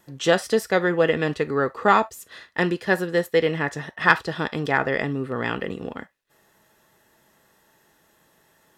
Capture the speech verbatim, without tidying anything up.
just discovered what it meant to grow crops, and because of this, they didn't have to have to hunt and gather and move around anymore.